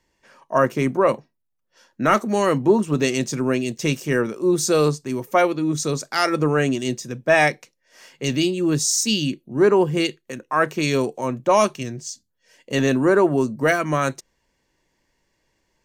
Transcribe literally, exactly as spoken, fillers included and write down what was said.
R K Bro. Nakamura and Boogs would then enter the ring and take care of the Usos. They would fight with the Usos out of the ring and into the back. And then you would see Riddle hit an R K O on Dawkins. And then Riddle would grab Montez.